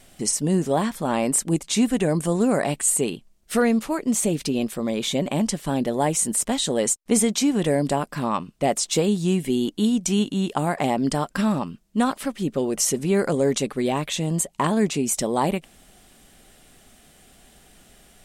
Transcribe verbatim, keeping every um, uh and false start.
to smooth laugh lines with Juvederm Volure X C. For important safety information and to find a licensed specialist, visit Juvederm dot com. That's J U V E D E R M dot com. Not for people with severe allergic reactions, allergies to light